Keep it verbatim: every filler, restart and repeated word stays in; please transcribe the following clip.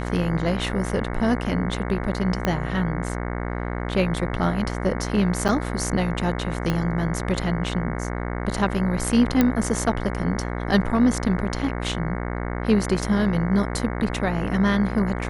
The English was that Perkin should be put into their hands. James replied that he himself was no judge of the young man's pretensions, but having received him as a supplicant and promised him protection, he was determined not to betray a man who had